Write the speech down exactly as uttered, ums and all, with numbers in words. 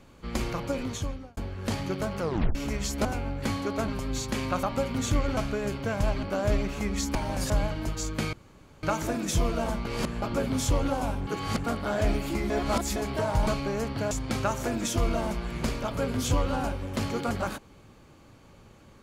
Τα παίρνεις όλα κι όταν τα έχεις τα, κι όταν τα θα παίρνεις όλα πετά, τα έχεις τα σας. Τα θέλεις όλα, τα παίρνεις όλα, κι όταν τα έχεις εβάτσια τα πετάς. Τα θέλεις όλα, τα παίρνεις όλα, κι όταν τα